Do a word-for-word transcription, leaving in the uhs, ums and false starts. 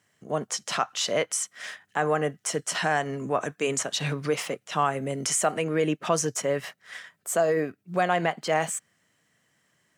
want to touch it. I wanted to turn what had been such a horrific time into something really positive. So when I met Jess,